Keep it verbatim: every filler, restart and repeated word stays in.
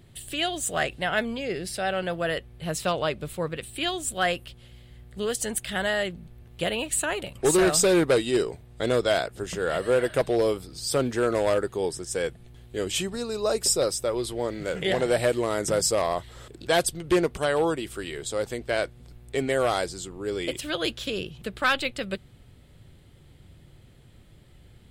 feels like, now I'm new, so I don't know what it has felt like before, but it feels like Lewiston's kind of getting exciting. Well, they're so. excited about you. I know that for sure. I've read a couple of Sun Journal articles that said, you know, she really likes us. That was one that yeah. one of the headlines I saw. That's been a priority for you, so I think that in their eyes is really... It's really key. The project of